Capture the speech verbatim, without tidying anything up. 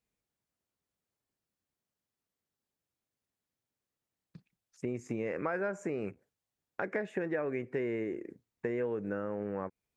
Sim, sim. é- Mas assim, a questão de alguém ter, ter ou não uma